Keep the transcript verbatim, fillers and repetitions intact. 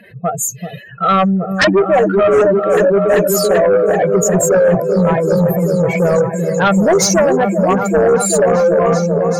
Plus, um, I did that girl, I did that show, I did some stuff with my show. Um, this show, I watched the show.